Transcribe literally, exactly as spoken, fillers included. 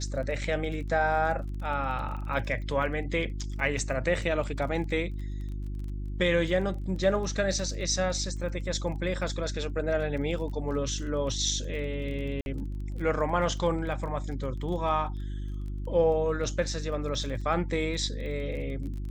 estrategia militar a, a que actualmente hay estrategia, lógicamente, pero ya no, ya no buscan esas, esas estrategias complejas con las que sorprender al enemigo, como los, los, eh, los romanos con la formación tortuga, o los persas llevando los elefantes. Eh,